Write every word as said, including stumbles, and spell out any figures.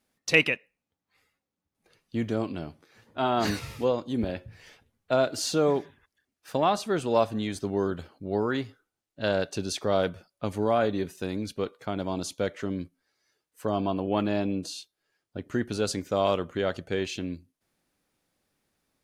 Take it. You don't know. Um, well, you may. Uh, so philosophers will often use the word worry uh, to describe a variety of things, but kind of on a spectrum from, on the one end, like prepossessing thought or preoccupation,